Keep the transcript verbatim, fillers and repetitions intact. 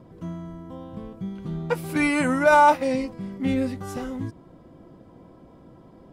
I feel right, music sounds